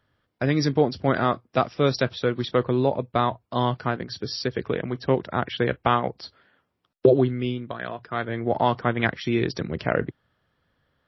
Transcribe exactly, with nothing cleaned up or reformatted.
I think it's important to point out that first episode we spoke a lot about archiving specifically, and we talked actually about what we mean by archiving, what archiving actually is, didn't we, Carrie?